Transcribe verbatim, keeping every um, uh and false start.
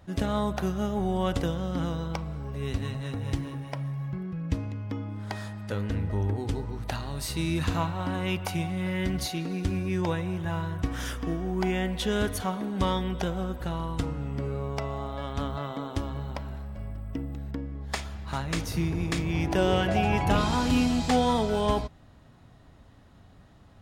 刀割我的脸，等不到西海天际蔚蓝，无言这苍茫的高原。还记得你答应过我